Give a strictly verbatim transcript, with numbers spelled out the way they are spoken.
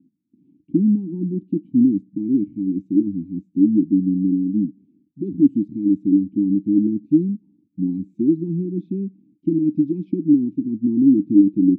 تو این مقام بود که تونست برای خلع سلاح هسته‌ای بین‌المللی به خصوص خلع سلاح تو آمریکای لاتین مؤثر ظاهر بشه که نتیجه شد موافقتنامه اطلاعات